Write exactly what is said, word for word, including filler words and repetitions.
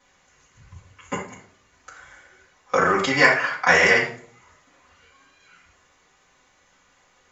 Руки вверх, ай-яй-яй.